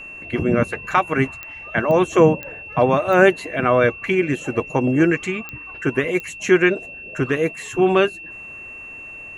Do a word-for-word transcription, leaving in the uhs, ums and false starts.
giving us a coverage. And also our urge and our appeal is to the community, to the ex-students, to the ex-swimmers,